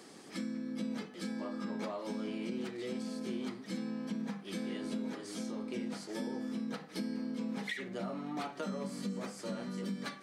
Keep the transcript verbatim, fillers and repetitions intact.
без похвалы и лести, и без высоких слов. Всегда матрос-спасатель